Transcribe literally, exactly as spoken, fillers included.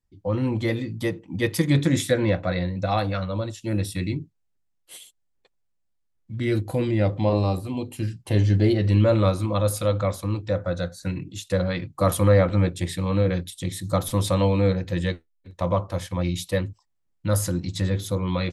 Onun gel, get- getir götür işlerini yapar yani. Daha iyi anlaman için öyle söyleyeyim. Bir yıl komi yapman lazım. O tür tecrübeyi edinmen lazım. Ara sıra garsonluk da yapacaksın. İşte garsona yardım edeceksin. Onu öğreteceksin. Garson sana onu öğretecek. Tabak taşımayı işte nasıl içecek sorulmayı